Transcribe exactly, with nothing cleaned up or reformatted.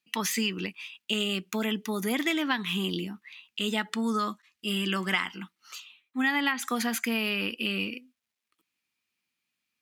posible, eh, por el poder del evangelio, ella pudo eh, lograrlo. Una de las cosas que eh,